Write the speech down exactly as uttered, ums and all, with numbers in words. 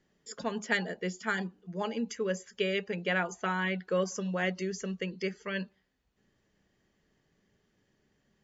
content at this time, wanting to escape and get outside, go somewhere, do something different.